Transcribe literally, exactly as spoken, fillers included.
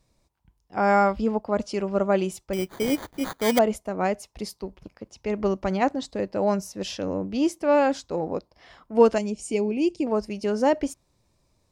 В его квартиру ворвались полицейские, чтобы арестовать преступника. Теперь было понятно, что это он совершил убийство, что вот, вот они все улики, вот видеозапись.